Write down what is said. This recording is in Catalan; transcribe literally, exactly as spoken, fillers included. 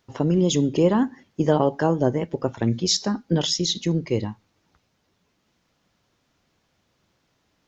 família Junquera i de l'alcalde d'època franquista Narcís Junquera.